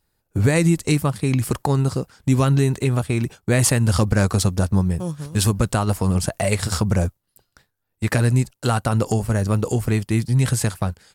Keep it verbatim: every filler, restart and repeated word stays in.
Wij die het evangelie verkondigen, die wandelen in het evangelie, wij zijn de gebruikers op dat moment. Uh-huh. Dus we betalen voor onze eigen gebruik. Je kan het niet laten aan de overheid, want de overheid heeft niet gezegd van,